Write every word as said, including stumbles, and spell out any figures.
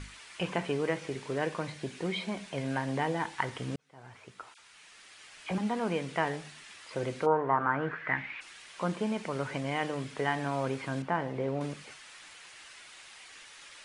Esta figura circular constituye el mandala alquimista básico. El mandala oriental, sobre todo el lamaísta, contiene por lo general un plano horizontal de un